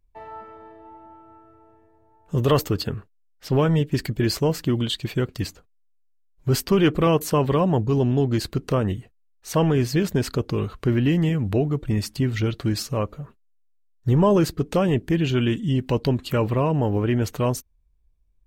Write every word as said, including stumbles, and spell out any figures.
Здравствуйте, с вами епископ Переславский, Угличский феоктист. В истории про отца Авраама было много испытаний, самое известное из которых – повеление Бога принести в жертву Исаака. Немало испытаний пережили и потомки Авраама во время странствия.